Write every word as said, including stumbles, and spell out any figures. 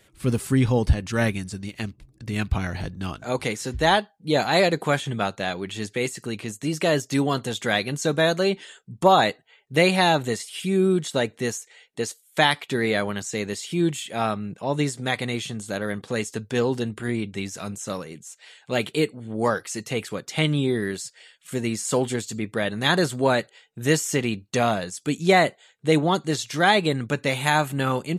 for the Freehold had dragons and the Emp- the Empire had none. Okay, so that, yeah, I had a question about that, which is basically because these guys do want this dragon so badly, but they have this huge, like this this factory, I want to say, this huge, um, all these machinations that are in place to build and breed these Unsullieds. Like, it works. It takes, what, ten years for these soldiers to be bred, and that is what this city does. But yet, they want this dragon, but they have no